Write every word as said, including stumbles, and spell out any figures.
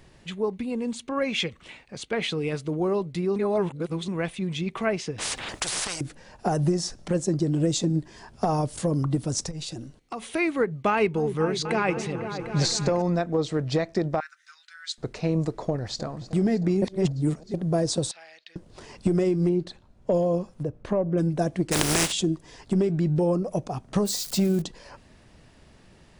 will be an inspiration, especially as the world deals with the refugee crisis, to save uh, this present generation uh, from devastation. A favorite Bible verse guides him. The stone that was rejected by the builders became the cornerstone. You may be rejected by society. You may meet all the problem that we can mention. You may be born of a prostitute,